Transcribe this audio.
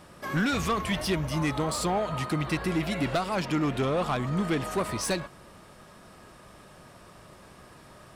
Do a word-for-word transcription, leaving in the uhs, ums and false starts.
Le vingt-huitième dîner dansant du comité Télévis des barrages de l'Odeur a une nouvelle fois fait salle.